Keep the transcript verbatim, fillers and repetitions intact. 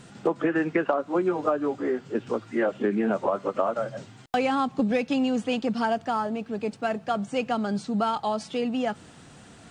तो फिर इनके साथ वही होगा जो कि इस वक्त ये ऑस्ट्रेलियन अखबार बता रहा है। और यहाँ आपको ब्रेकिंग न्यूज दें कि भारत का आलमी क्रिकेट पर कब्जे का मंसूबा ऑस्ट्रेलिया